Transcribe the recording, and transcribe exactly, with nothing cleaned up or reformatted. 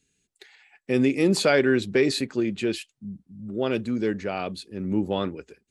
And the insiders basically just want to do their jobs and move on with it.